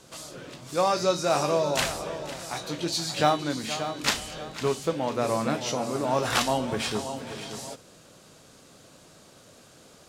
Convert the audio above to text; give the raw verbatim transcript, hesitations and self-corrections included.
یا زهرا، از تو که چیزی کم نمیشه. لطف مادرانت شامل حال حمام بشه.